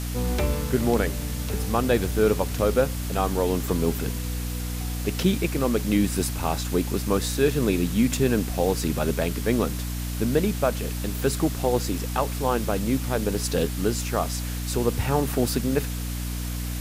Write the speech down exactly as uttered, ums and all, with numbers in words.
Good morning. It's Monday the third of October and I'm Roland from Milford. The key economic news this past week was most certainly the U-turn in policy by the Bank of England. The mini-budget and fiscal policies outlined by new Prime Minister Liz Truss saw the pound fall significantly.